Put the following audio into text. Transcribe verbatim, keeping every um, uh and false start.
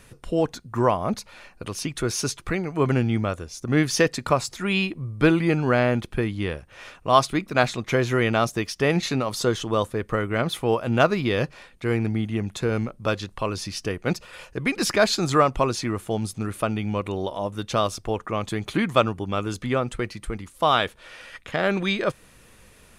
support grant that will seek to assist pregnant women and new mothers. The move is set to cost three billion rand per year. Last week, the National Treasury announced the extension of social welfare programs for another year during the medium-term budget policy statement. There have been discussions around policy reforms in the refunding model of the child support grant to include vulnerable mothers beyond twenty twenty-five. Can we